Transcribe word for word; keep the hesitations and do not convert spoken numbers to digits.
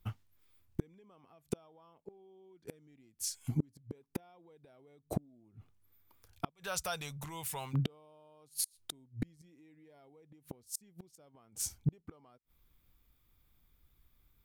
Dem name am after one old emirate with better weather wey cool. Abuja start dey grow from dust to busy area wey dey for civil servants, diplomats